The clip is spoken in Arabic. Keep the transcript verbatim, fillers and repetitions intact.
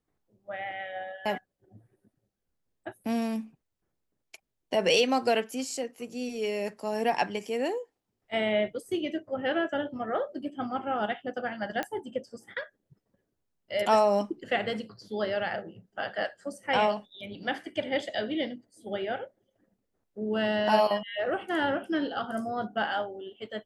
و امم طب ايه، ما جربتيش تيجي القاهرة قبل كده؟ آه، بصي جيت القاهرة ثلاث مرات. جيتها مرة رحلة تبع المدرسة، دي كانت فسحة. آه، بس اه. في إعدادي كنت صغيرة قوي، فكانت فسحة يعني اه. يعني ما افتكرهاش قوي لأن كنت صغيرة. اه. ورحنا رحنا الأهرامات بقى والحتت